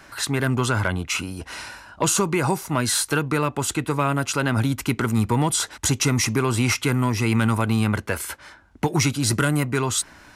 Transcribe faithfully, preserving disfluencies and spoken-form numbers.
směrem do zahraničí. Osobě Hofmeister byla poskytována členem hlídky první pomoc, přičemž bylo zjištěno, že jmenovaný je mrtev. Použití zbraně bylo